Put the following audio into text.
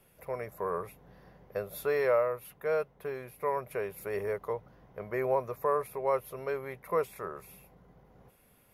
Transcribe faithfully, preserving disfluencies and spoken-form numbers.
twenty-first and see our Scud two storm chase vehicle and be one of the first to watch the movie Twisters.